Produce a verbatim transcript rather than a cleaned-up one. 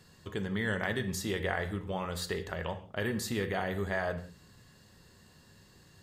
look in the mirror, and I didn't see a guy who'd won a state title. I didn't see a guy who had